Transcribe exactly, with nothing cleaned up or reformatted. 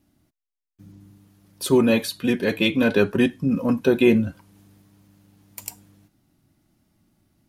Zunächst blieb er Gegner der Briten und der Gen.